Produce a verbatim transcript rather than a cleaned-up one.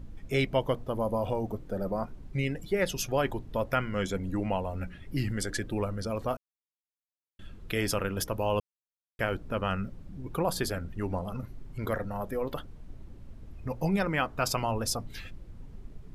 ei pakottavaa, vaan houkuttelevaa, niin Jeesus vaikuttaa tämmöisen Jumalan ihmiseksi tulemiselta keisarillista valtaa käyttävän klassisen Jumalan inkarnaatiolta. No ongelmia tässä mallissa.